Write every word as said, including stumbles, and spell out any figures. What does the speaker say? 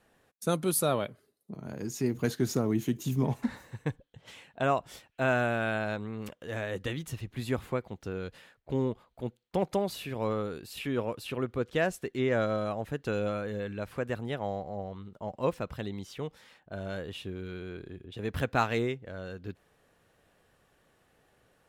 C'est un peu ça, ouais. ouais c'est presque ça, oui, effectivement. Alors, euh, euh, David, ça fait plusieurs fois qu'on te, qu'on, qu'on t'entend sur, euh, sur, sur le podcast et euh, en fait, euh, la fois dernière en, en, en off après l'émission, euh, je, j'avais préparé euh, de